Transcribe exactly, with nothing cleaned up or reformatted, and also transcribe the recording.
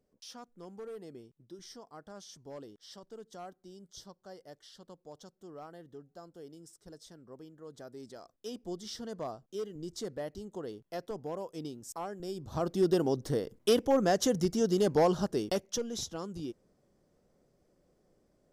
সাত নম্বরে নেমে দুইশো আঠাশ বলে সতেরো চার তিন ছক্কায় একশত পঁচাত্তর রানের দুর্দান্ত ইনিংস খেলেছেন রবীন্দ্র জাদেজা। এই পজিশনে বা এর নিচে ব্যাটিং করে এত বড় ইনিংস আর নেই ভারতীয়দের মধ্যে। এরপর ম্যাচের দ্বিতীয় দিনে বল হাতে একচল্লিশ রান দিয়ে